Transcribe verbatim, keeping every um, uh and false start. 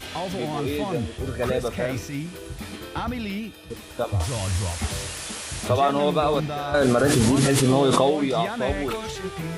بيبقوا ايه زي ما بتقول غلابه، فاهم؟ طبعا هو بقى المراكب دي بحيث ان هو يقوي اعصابه